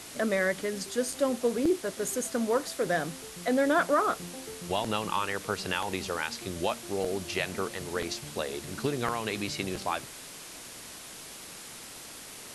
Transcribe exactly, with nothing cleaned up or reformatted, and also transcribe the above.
Americans just don't believe that the system works for them, and they're not wrong. Well-known on-air personalities are asking what role gender and race played, including our own A B C News Live